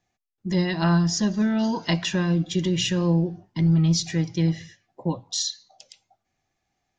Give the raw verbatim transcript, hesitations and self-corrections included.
There are several extrajudicial administrative courts.